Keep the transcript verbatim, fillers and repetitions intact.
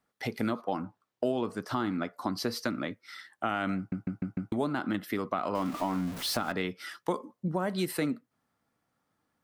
picking up on all of the time, like consistently. Um, won that midfield battle on, on Saturday. But why do you think